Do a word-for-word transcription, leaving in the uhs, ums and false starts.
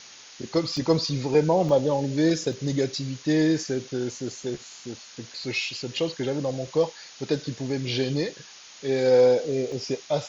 C'est comme, c'est comme si vraiment on m'avait enlevé cette négativité, cette, euh, ce- ce- ce- ce- ce- cette chose que j'avais dans mon corps, peut-être qui pouvait me gêner. Et, euh, et- et c'est à